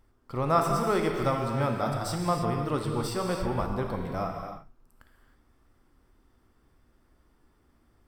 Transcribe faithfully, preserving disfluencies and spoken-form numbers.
그러나 스스로에게 부담을 주면 나 자신만 더 힘들어지고 시험에 도움 안 될 겁니다.